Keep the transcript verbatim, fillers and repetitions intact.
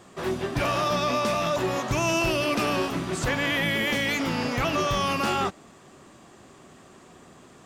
Yorgunum senin yoluna.